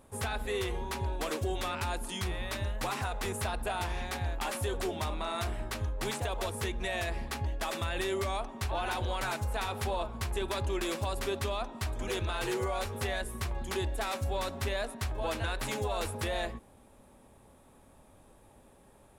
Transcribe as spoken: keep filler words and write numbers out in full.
Safi, what the woman ask you? What happened, Sata? I say go, mama. Which type of sickness? That malaria? All I wanna tap for. Take her to the hospital, do the malaria test, do the tap for test, but nothing was there.